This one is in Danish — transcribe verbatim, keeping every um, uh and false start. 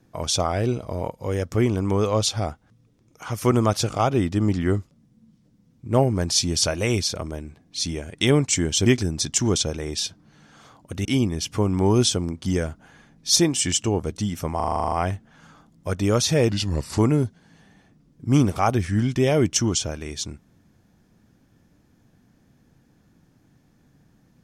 og sejle, og, og jeg på en eller anden måde også har, har fundet mig til rette i det miljø. Når man siger sejlads, og man siger eventyr, så er virkeligheden til tursejlads. Og det enes på en måde, som giver sindssygt stor værdi for mig. Og det er også her, jeg ligesom har fundet min rette hylde. Det er jo i tursejladsen.